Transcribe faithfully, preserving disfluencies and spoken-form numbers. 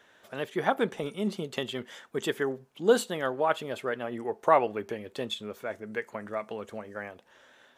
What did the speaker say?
And if you have been paying any attention, which if you're listening or watching us right now, you are probably paying attention to the fact that Bitcoin dropped below twenty grand.